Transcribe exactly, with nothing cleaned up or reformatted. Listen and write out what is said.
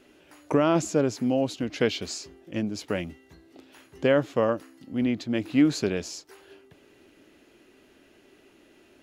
Grass that is most nutritious in the spring. Therefore, we need to make use of this.